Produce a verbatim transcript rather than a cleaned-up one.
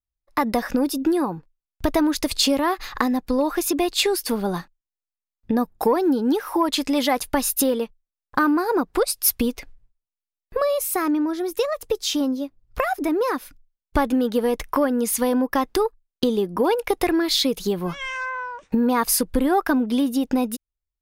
отдохнуть днем, потому что вчера она плохо себя чувствовала. Но Конни не хочет лежать в постели, а мама пусть спит. «Мы и сами можем сделать печенье, правда, Мяв?» Подмигивает Конни своему коту и легонько тормошит его. Мяв с упреком глядит на